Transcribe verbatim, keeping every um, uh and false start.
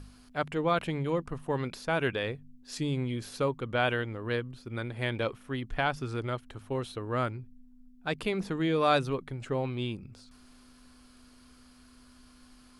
After watching your performance Saturday, seeing you soak a batter in the ribs and then hand out free passes enough to force a run, I came to realize what control means.